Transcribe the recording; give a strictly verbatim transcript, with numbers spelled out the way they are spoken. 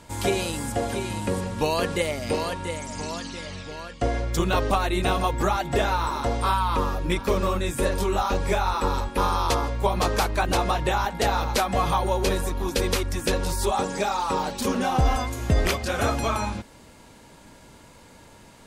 King, King, Bode, Bode, Bode. Tuna party na mabrada, ah, mikononi zetu laga, ah, kwa makaka na madada, kama hawawezi kuzimiti zetu swaga. Tuna Doctor Rapa